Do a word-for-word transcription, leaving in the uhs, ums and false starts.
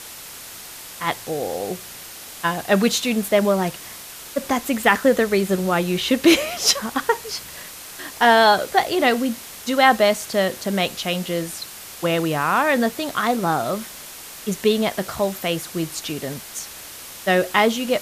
at all. Uh, and which students then were like, but that's exactly the reason why you should be in charge. Uh, but, you know, we do our best to, to make changes where we are. And the thing I love is being at the coalface with students. So as you get